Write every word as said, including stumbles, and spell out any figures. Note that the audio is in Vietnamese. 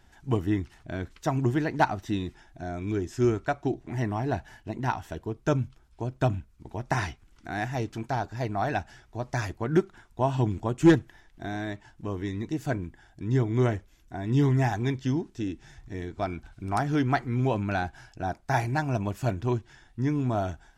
Bởi vì uh, trong đối với lãnh đạo thì uh, người xưa các cụ cũng hay nói là lãnh đạo phải có tâm, có tầm và có tài. Đấy, hay chúng ta hay nói là có tài, có đức, có hồng, có chuyên. Đấy, bởi vì những cái phần nhiều người, à, nhiều nhà nghiên cứu thì còn nói hơi mạnh mồm là là tài năng là một phần thôi, nhưng mà